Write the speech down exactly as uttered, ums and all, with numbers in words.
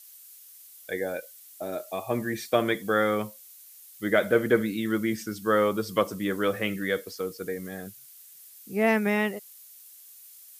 I got uh, a hungry stomach, bro. We got W W E releases, bro. This is about to be a real hangry episode today, man. Yeah, man.